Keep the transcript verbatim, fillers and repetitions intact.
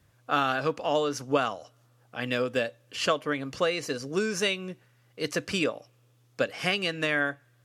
Uh, I hope all is well. I know that sheltering in place is losing its appeal, but hang in there.